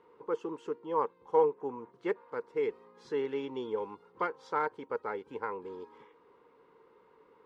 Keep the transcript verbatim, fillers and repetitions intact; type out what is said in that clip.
ประชุมสุดยอดของกลุ่มเจ็ดประเทศเสรีนิยมประชาธิปไตยที่ห่างมี